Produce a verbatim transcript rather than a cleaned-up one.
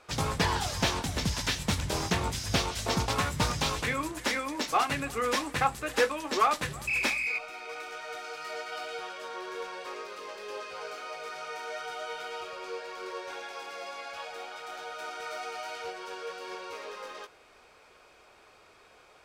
You, you, Barney McGrew, Cuthbert Dibble, Rob.